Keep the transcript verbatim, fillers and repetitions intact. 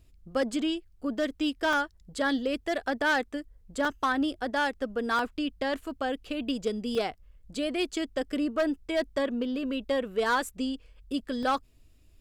बज्जरी, कुदरती घाऽ जां लेतर अधारत जां पानी अधारत बनावटी टर्फ पर खेढी जंदी ऐ, जेह्‌दे च तकरीबन तेअत्तर मिलीमीटर व्यास दी इक लाॅक